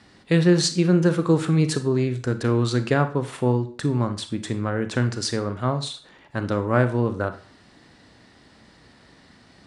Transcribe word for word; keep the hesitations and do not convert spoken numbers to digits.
It is even difficult for me to believe that there was a gap of full two months between my return to Salem House and the arrival of that